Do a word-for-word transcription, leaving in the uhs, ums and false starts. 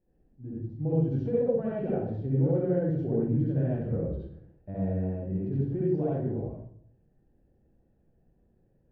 the most despicable franchise in the North American sport, the Houston Astros, and it just feels like it was.